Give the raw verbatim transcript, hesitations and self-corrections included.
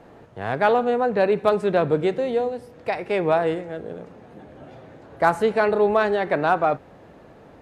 Ya kalau memang dari bank sudah begitu, ya kayak kewae. Kasihkan rumahnya, kenapa?